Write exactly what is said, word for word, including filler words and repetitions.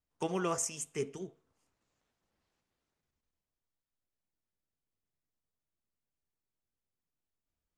¿Cómo lo hiciste tú?